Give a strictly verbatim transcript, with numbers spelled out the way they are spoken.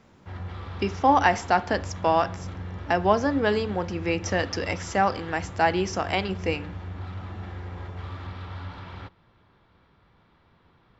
before I started sports, I wasn't really motivated to excel in my studies or anything.